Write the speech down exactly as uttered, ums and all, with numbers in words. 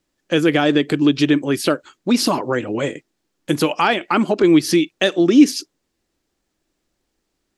as a guy that could legitimately start. We saw it right away. And so I, I'm hoping we see at least